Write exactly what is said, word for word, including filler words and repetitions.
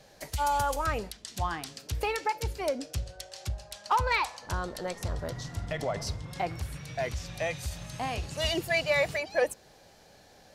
Uh, wine. Wine. Favorite breakfast food? Omelette. Um, an egg sandwich. Egg whites. Eggs. Eggs. Eggs. Eggs. Gluten-free, dairy-free, protein.